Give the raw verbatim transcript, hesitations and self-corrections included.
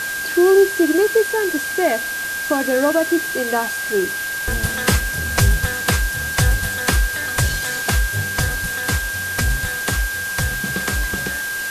truly significant step for the robotics industry.